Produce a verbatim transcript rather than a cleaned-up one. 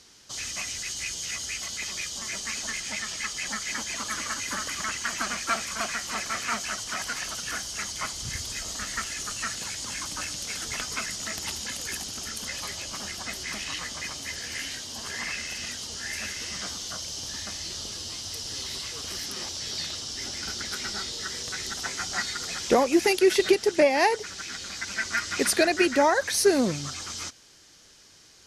Don't you think you should get to bed? It's going to be dark soon.